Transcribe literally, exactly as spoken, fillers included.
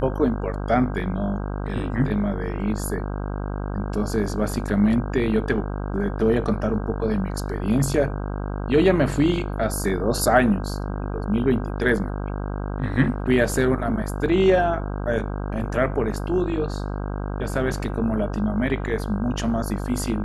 poco importante, ¿no? El uh-huh. tema de irse. Entonces, básicamente, yo te, te voy a contar un poco de mi experiencia. Yo ya me fui hace dos años, en dos mil veintitrés me fui. Uh-huh. Fui a hacer una maestría, a, a entrar por estudios. Ya sabes que como Latinoamérica es mucho más difícil